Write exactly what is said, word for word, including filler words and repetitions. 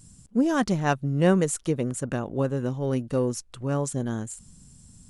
We ought to have no misgivings about whether the Holy Ghost dwells in us.